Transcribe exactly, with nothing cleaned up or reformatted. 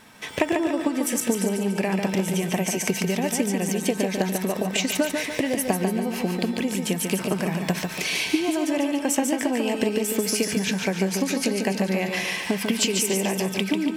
Программа выходит с использованием гранта президента Российской Федерации на развитие гражданского общества, предоставленного Фондом президентских грантов. Меня зовут Вероника Сазыкова, я приветствую всех наших радиослушателей, которые включили свои радиоприемники